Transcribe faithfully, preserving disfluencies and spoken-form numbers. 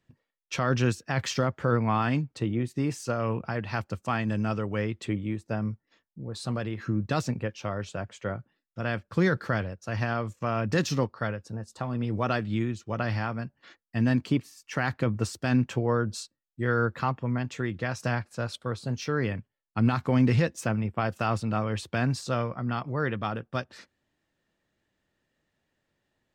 charges extra per line to use these. So I'd have to find another way to use them with somebody who doesn't get charged extra. But I have clear credits. I have uh, digital credits, and it's telling me what I've used, what I haven't, and then keeps track of the spend towards your complimentary guest access for Centurion. I'm not going to hit seventy-five thousand dollars spend, so I'm not worried about it. But